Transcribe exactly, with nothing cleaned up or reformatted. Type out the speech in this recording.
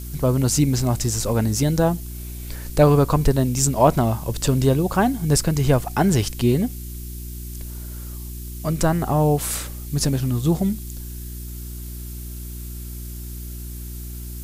Bei Windows sieben ist noch dieses Organisieren da. Darüber kommt ihr dann in diesen Ordner Option Dialog rein. Und jetzt könnt ihr hier auf Ansicht gehen. Und dann auf, müsst ihr mir schon nur suchen,